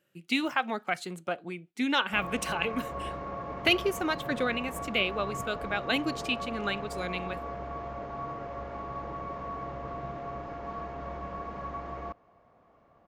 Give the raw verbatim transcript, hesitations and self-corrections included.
We do have more questions, but we do not have the time. Thank you so much for joining us today while we spoke about language teaching and language learning with